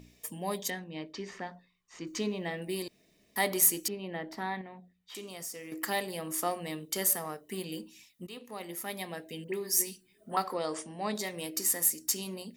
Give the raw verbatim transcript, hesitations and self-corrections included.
elfu moja mia tisa sitini na mbili hadi sitini na tano chini ya serikali ya Mfalme Mtesa wa Pili, ndipo alifanya mapinduzi mwaka wa elfu moja mia tisa sitini